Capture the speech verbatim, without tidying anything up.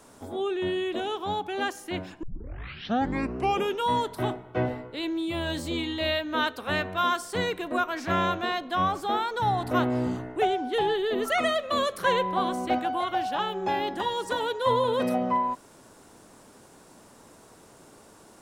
Voulu le remplacer, ce n'est pas le nôtre. Et mieux il est m'a trépassé que boire jamais dans un autre. Oui, mieux il est m'a trépassé que boire jamais dans un autre.